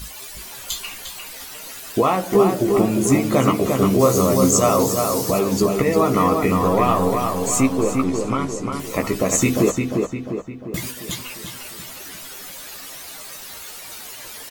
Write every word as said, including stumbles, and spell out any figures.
Watu hupumzika na kufungua zawadi zao walizopewa na wapendwa wao siku ya Krismasi katika siku ya